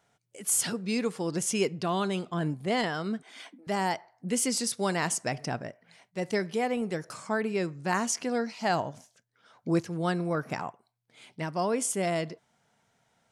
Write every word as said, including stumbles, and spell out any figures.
it's so beautiful to see it dawning on them that this is just one aspect of it, that they're getting their cardiovascular health with one workout. Now, I've always said